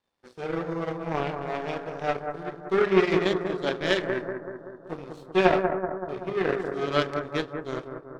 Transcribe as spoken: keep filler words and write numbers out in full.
Server I have thirty-eight inches I measured from the step to here so that I can get the